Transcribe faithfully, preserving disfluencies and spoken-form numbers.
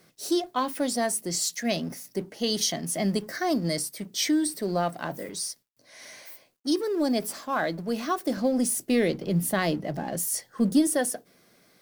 He offers us the strength, the patience, and the kindness to choose to love others. Even when it's hard, we have the Holy Spirit inside of us who gives us